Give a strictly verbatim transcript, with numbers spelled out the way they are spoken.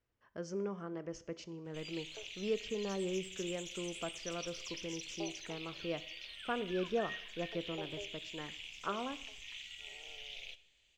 s mnoha nebezpečnými lidmi. Většina jejich klientů patřila do skupiny čínské mafie. Fan věděla, jak je to nebezpečné, ale